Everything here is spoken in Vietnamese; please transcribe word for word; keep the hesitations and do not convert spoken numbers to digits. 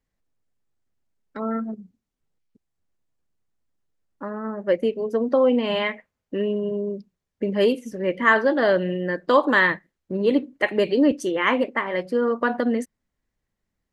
À, à, vậy thì cũng giống tôi nè. Ừm, mình thấy thể dục thể thao rất là, là tốt mà. Mình nghĩ là đặc biệt những người trẻ ấy, hiện tại là chưa quan tâm đến